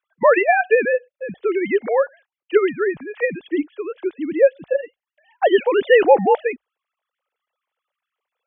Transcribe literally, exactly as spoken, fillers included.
Marty asked Emmett, I'm still going to get more. Joey's raising his hand to speak, so let's go see what he has to say. I just want to say one more thing.